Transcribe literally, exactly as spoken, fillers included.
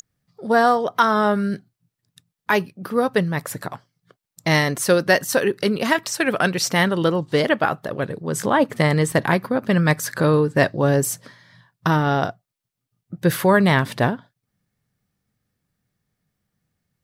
Well, um, I grew up in Mexico. And so that sort of, and you have to sort of understand a little bit about that, what it was like then, is that I grew up in a Mexico that was uh, before NAFTA.